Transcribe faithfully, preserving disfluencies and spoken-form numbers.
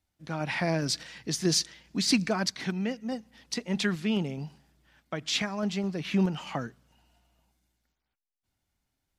God has is this, we see God's commitment to intervening by challenging the human heart.